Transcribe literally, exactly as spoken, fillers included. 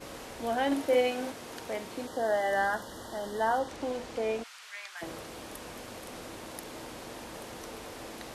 Mohan Singh, Quentin Pereira, and Lau Pu Seng Raymond.